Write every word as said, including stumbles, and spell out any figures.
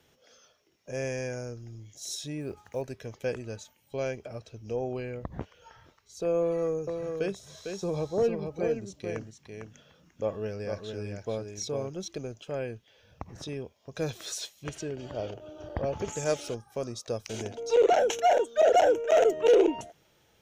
and see all the confetti that's flying out of nowhere. So, uh, basically, so I've already so been playing this game. This game, not really, not actually, really, actually, but so but I'm just gonna try and see what kind of facility they have. Well, I think they have some funny stuff in it.